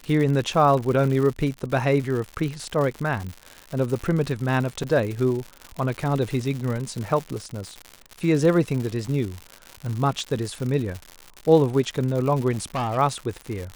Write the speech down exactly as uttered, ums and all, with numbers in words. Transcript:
Herein the child would only repeat the behavior of prehistoric man and of the primitive man of today who, on account of his ignorance and helplessness, fears everything that is new and much that is familiar, all of which can no longer inspire us with fear.